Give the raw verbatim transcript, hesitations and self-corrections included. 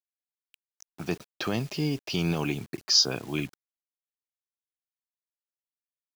The twenty eighteen Olympics will